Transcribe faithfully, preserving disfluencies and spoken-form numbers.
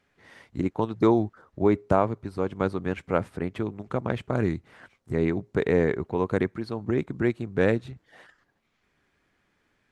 E aí quando deu o oitavo episódio mais ou menos pra frente, eu nunca mais parei. E aí eu, pe- é, eu colocaria Prison Break, Breaking Bad.